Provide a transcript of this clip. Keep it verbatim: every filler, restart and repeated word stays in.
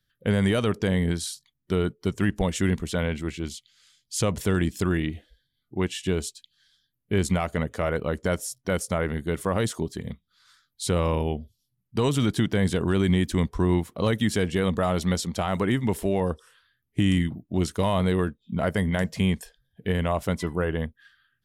And then the other thing is the the three-point shooting percentage, which is sub thirty-three, which just is not going to cut it. Like that's that's not even good for a high school team. So those are the two things that really need to improve. Like you said, Jaylen Brown has missed some time, but even before he was gone, they were, I think, nineteenth in offensive rating.